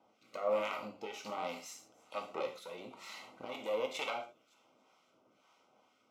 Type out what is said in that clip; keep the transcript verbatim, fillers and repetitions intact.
Então é um texto mais complexo aí. A ideia é tirar